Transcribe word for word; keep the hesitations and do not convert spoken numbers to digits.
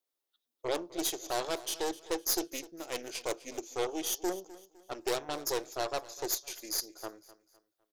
Ordentliche Fahrradstellplätze bieten eine stabile Vorrichtung, an der man sein Fahrrad festschließen kann.